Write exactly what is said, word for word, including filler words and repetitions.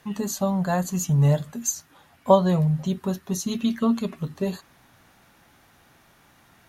Normalmente son gases inertes o de un tipo específico que protege.